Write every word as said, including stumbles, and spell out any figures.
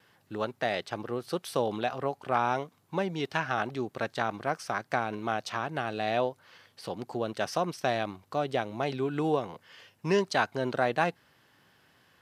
ล้วนแต่ชำรุดทรุดโทรมและรกร้างไม่มีทหารอยู่ประจำรักษาการมาช้านานแล้วสมควรจะซ่อมแซมก็ยังไม่ลุล่วงเนื่องจากเงินรายได้